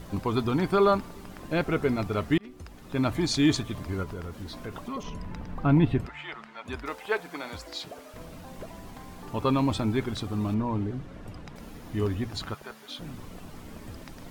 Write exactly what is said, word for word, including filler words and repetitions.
Πως δεν τον ήθελαν, έπρεπε να ντραπεί και να αφήσει ήσυχη τη θυγατέρα της, εκτός αν είχε του χείρου την αδιαντροπιά και την αναισθησία. Όταν όμως αντίκρισε τον Μανώλη, η οργή της κατέπεσε.